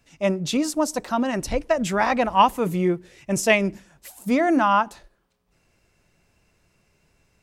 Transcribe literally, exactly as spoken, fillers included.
And Jesus wants to come in and take that dragon off of you and saying, fear not,